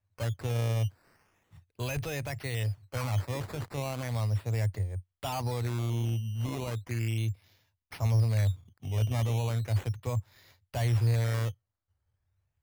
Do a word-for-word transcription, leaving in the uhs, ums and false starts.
tak uh, leto je také pre nás rozcestované, máme všelijaké tábory, výlety, samozrejme letná dovolenka, všetko, takže